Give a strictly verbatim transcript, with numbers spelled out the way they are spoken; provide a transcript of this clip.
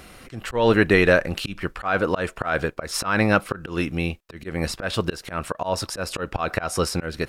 Control of your data and keep your private life private by signing up for Delete Me. They're giving a special discount for all Success Story podcast listeners. Get